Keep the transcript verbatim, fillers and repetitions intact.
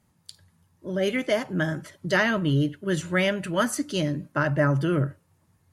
Later that month, Diomed was rammed once again by "Baldur".